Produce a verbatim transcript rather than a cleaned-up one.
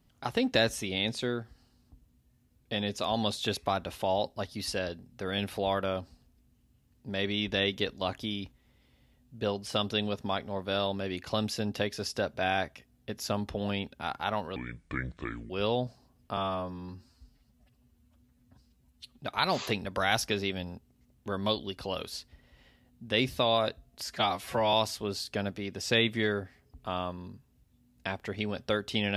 I think that's the answer. And it's almost just by default. Like you said, they're in Florida. Maybe they get lucky, build something with Mike Norvell. Maybe Clemson takes a step back at some point. I, I don't really think they will. Um, no, I don't think Nebraska's even remotely close. They thought Scott Frost was going to be the savior um, after he went thirteen and